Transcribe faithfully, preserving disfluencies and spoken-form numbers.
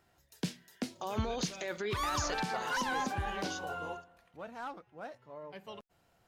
Almost every asset class is managed. What happened? What? Carl. I felt